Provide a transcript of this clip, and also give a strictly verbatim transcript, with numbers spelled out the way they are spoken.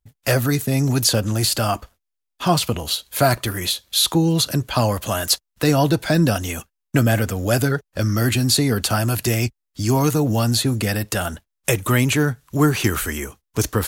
everything would suddenly stop. Hospitals, factories, schools, and power plants, they all depend on you. No matter the weather, emergency, or time of day, you're the ones who get it done. At Grainger, we're here for you with professional